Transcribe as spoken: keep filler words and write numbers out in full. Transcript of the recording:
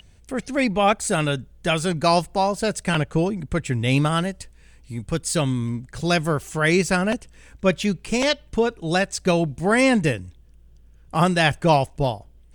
For three bucks on a dozen golf balls, that's kind of cool. You can put your name on it. You can put some clever phrase on it. But you can't put Let's Go Brandon on that golf ball.